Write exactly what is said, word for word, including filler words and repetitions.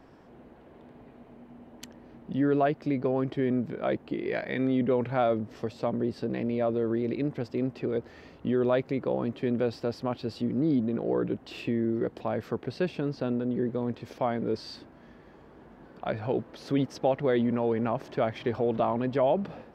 you're likely going to, inv like, and you don't have for some reason any other real interest into it, you're likely going to invest as much as you need in order to apply for positions, and then you're going to find this, I hope, sweet spot where you know enough to actually hold down a job